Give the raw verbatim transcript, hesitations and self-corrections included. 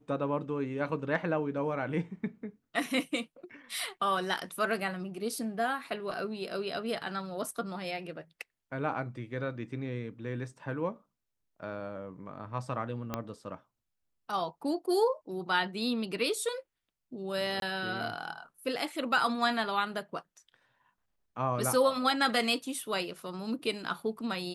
ابتدى برضه ياخد رحلة ويدور عليه. اه لا، اتفرج على ميجريشن، ده حلو قوي قوي قوي، انا واثقه انه هيعجبك. آه، لا انت كده اديتيني بلاي ليست حلوة. أه هسهر عليهم النهاردة الصراحة. اه كوكو، وبعديه ميجريشن، اوكي. وفي الاخر بقى موانا لو عندك وقت. اه بس لا. هو موانا بناتي شويه، فممكن اخوك ما